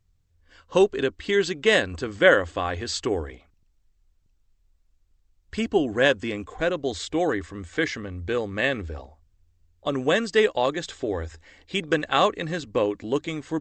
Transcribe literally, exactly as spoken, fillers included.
Hope it appears again to verify his story. People read the incredible story from fisherman Bill Manville. On Wednesday, August fourth, he'd been out in his boat looking for